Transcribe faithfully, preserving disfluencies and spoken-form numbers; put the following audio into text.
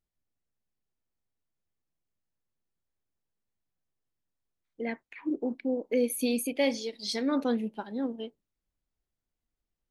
La poule au pot. Euh, C'est, c'est-à-dire, j'ai jamais entendu parler en vrai.